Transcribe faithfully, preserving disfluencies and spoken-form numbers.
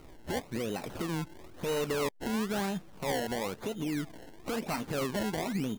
Hết rồi lại sinh, hồ đồ đi ra, hồ đồ chết đi. Trong khoảng thời gian đó mình